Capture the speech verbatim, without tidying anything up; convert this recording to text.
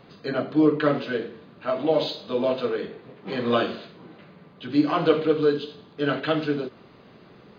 in a poor country have lost the lottery in life. To be underprivileged in a country that